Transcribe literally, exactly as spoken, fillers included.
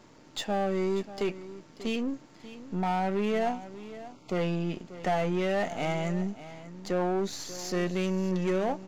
Choy-Tik-Tin, Maria Dyer and Jocelyn Yeo.